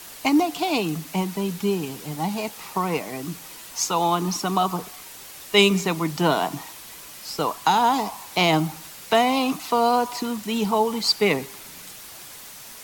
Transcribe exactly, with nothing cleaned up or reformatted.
And they came, and they did. And I had prayer and so on and some other things that were done. So I am thankful to the Holy Spirit